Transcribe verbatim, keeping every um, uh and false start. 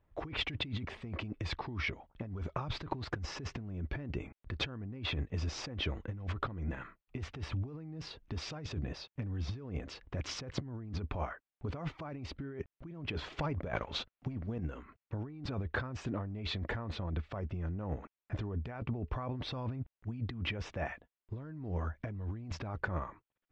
Quick strategic thinking is crucial, and with obstacles consistently impending, determination is essential in overcoming them. It's this willingness, decisiveness, and resilience that sets Marines apart. With our fighting spirit, we don't just fight battles, we win them. Marines are the constant our nation counts on to fight the unknown, and through adaptable problem solving, we do just that. Learn more at marines dot com.